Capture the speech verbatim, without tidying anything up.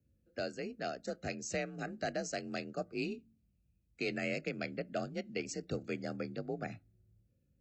tờ giấy nợ cho Thành xem hắn ta đã dành mảnh góp ý. Kỳ này cái mảnh đất đó nhất định sẽ thuộc về nhà mình đó bố mẹ.